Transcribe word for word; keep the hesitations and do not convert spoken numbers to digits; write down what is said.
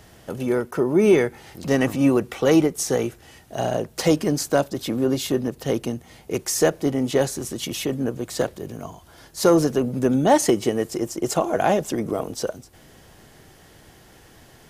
of your career than if you had played it safe, uh, taken stuff that you really shouldn't have taken, accepted injustice that you shouldn't have accepted and all. So that the, the message, and it's, it's, it's hard. I have three grown sons.